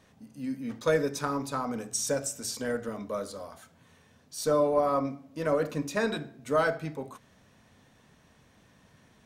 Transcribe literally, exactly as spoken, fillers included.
You, you play the tom-tom and it sets the snare drum buzz off. So, um, you know, it can tend to drive people